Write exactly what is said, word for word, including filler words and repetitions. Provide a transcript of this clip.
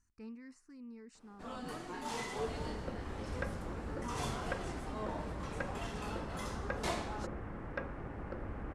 Dangerously near Schnabel.